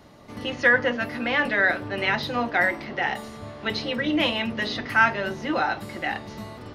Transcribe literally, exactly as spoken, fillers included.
He served as a commander of the National Guard Cadets, which he renamed the Chicago Zouave Cadets.